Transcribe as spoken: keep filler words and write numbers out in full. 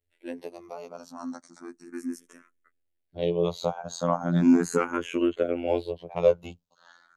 اللي انت كان بقى يبقى لازم عندك تثبت البيزنس بتاعك. ايوه ده الصح الصراحة، لأن الصراحة الشغل بتاع الموظف والحاجات دي